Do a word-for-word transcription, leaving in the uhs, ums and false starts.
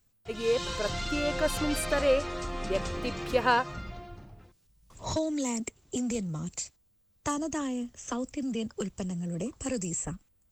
प्रत्येकस्मिन् स्तरे व्यक्तिभ्यः homeland Indian mart തനതായ സൗത്ത് ഇന്ത്യൻ ഉൽപ്പന്നങ്ങളുടെ പറുദീസ.